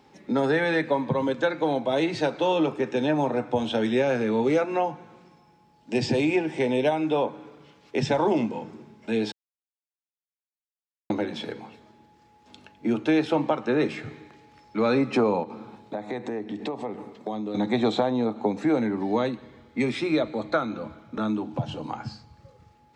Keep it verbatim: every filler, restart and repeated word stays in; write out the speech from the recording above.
nos debe de comprometer como país a todos los que tenemos responsabilidades de gobierno de seguir generando ese rumbo de desarrollo que merecemos. Y ustedes son parte de ello. Lo ha dicho la gente de Cristóbal cuando en aquellos años confió en el Uruguay y hoy sigue apostando, dando un paso más.